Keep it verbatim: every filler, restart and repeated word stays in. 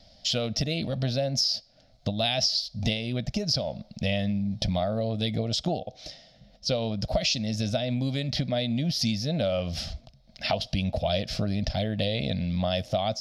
So today represents the last day with the kids home, and tomorrow they go to school. So the question is, as I move into my new season of house being quiet for the entire day and my thoughts